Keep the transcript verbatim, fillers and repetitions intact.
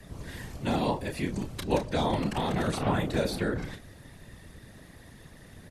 Now, if you look down on our spine tester,